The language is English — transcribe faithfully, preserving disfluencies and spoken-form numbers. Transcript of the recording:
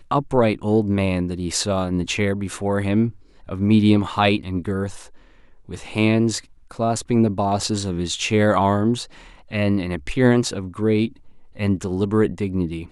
upright old man that he saw in the chair before him, of medium height and girth, with hands clasping the bosses of his chair arms and an appearance of great and deliberate dignity.